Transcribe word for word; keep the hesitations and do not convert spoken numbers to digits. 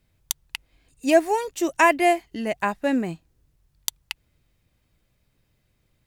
Yevu ŋutsu aɖe le aƒe me.